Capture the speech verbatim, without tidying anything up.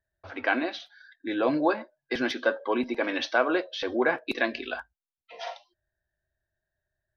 africanes, Lilongwe és una ciutat políticament estable, segura i tranquil·la.